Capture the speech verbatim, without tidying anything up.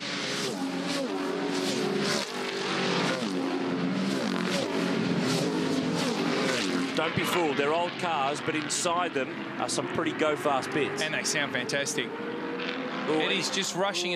Don't be fooled, they're old cars, but inside them are some pretty go-fast bits. And they sound fantastic. Ooh, and he's just rushing